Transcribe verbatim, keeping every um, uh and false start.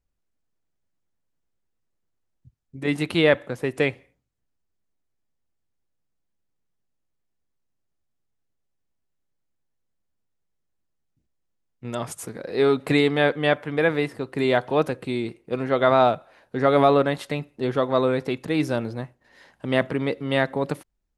Desde que época você tem? Nossa, cara, eu criei minha, minha primeira vez que eu criei a conta, que eu não jogava. Eu jogo Valorant tem, eu jogo Valorant tem três anos, né? A minha, prime, minha conta